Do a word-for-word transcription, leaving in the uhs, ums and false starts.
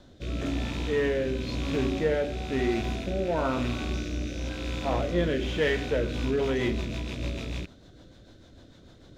is to get the form uh, in a shape that's really